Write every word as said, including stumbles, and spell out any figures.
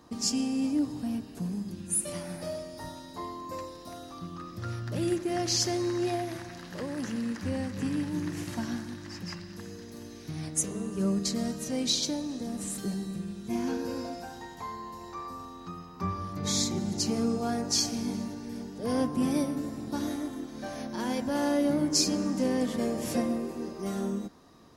机会不散，每个深夜某一个地方，总有着最深的思量。世间万千的变幻，爱把有情的人分两。